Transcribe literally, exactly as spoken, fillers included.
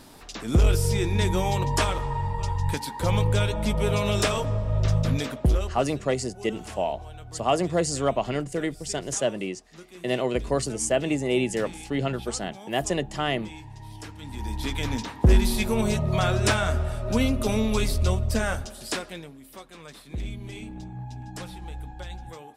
They love to see a nigga on the bottom. Catch a come up, gotta keep it on the low. A nigga plug. Housing prices didn't fall. So housing prices were up one hundred thirty percent in the seventies, and then over the course of the seventies and eighties, they're up three hundred percent. And that's in a time. Lady, she gon' hit my line. We ain't gon' waste no time. She sucking and we fucking like she need me.